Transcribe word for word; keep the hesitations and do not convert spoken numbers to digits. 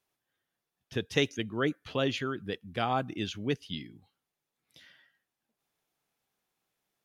to take the great pleasure that God is with you.